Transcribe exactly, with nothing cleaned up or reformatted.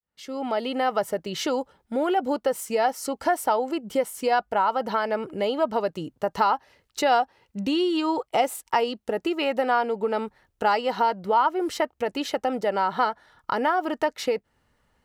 मलिनवसतिषु मूलभूतस्य सुखसौविध्यस्य प्रावधानं नैव भवति तथा च डी यू एस् ऐ प्रतिवेदनानुगुणं प्रायः द्वाविंशत् प्रतिशतं जनाः अनावृतक्षेत्रे